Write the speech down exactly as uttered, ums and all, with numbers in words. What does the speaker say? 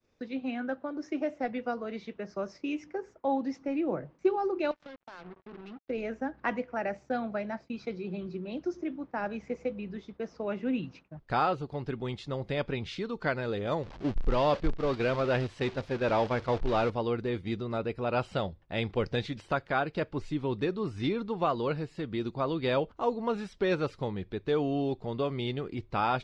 de renda quando se recebe valores de pessoas físicas ou do exterior. Se o aluguel for pago por uma empresa, a declaração vai na ficha de rendimentos tributáveis recebidos de pessoa jurídica. Caso o contribuinte não tenha preenchido o Carnê-Leão, o próprio programa da Receita Federal vai calcular o valor devido na declaração. É importante destacar que é possível deduzir do valor recebido com o aluguel algumas despesas como I P T U, condomínio e taxa